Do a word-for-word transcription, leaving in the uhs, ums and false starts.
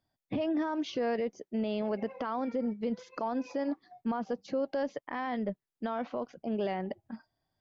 Hingham shared its name with towns in Wisconsin, Massachusetts, and Norfolk, England.